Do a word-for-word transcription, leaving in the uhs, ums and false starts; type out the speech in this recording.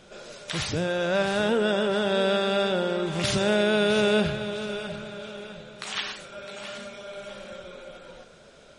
حسين حسين